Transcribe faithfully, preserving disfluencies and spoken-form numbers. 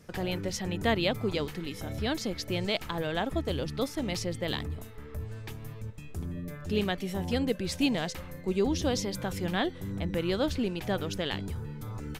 caliente sanitaria cuya utilización se extiende a lo largo de los doce meses del año. Climatización de piscinas, cuyo uso es estacional en periodos limitados del año.